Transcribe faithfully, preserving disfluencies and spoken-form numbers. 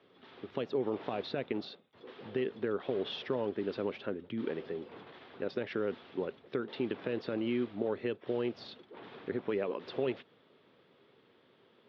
The flight's over in five seconds. They, their whole strong thing doesn't have much time to do anything. That's an extra, what, thirteen defense on you, more hit points. Your hit point, yeah, about twenty.